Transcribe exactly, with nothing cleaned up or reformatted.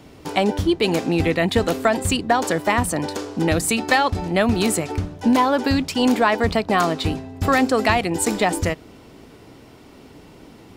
and keeping it muted until the front seat belts are fastened. No seat belt, no music. Malibu Teen Driver Technology. Parental guidance suggested.